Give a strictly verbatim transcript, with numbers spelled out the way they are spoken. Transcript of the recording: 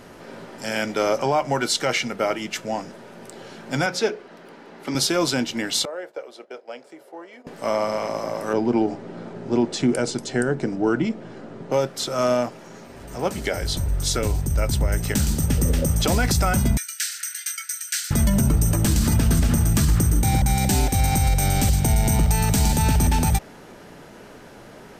and uh, a lot more discussion about each one. And that's it from the sales engineer. Sorry if that was a bit lengthy for you, uh, or a little, little too esoteric and wordy, but uh, I love you guys, so that's why I care. Till next time.